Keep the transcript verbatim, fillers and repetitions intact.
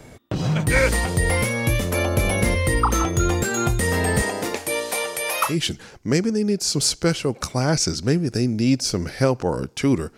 Maybe they need some special classes. Maybe they need some help or a tutor.